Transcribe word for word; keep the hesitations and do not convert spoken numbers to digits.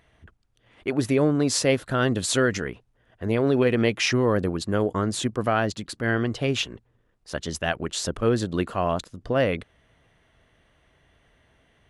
It was the only safe kind of surgery, and the only way to make sure there was no unsupervised experimentation, such as that which supposedly caused the plague.